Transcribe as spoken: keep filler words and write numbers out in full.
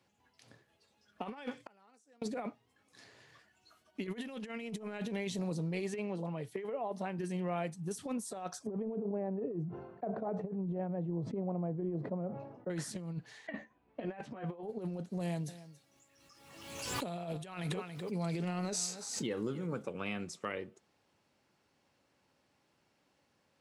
I'm not. Even, honestly, I'm just gonna. The original Journey into Imagination was amazing. Was one of my favorite all-time Disney rides. This one sucks. Living with the Wind is Epcot's hidden gem, as you will see in one of my videos coming up very soon. And that's my vote. Living with the Land. Uh, Johnny, Johnny, go. You want to get in on this? Yeah, Living with the Land's probably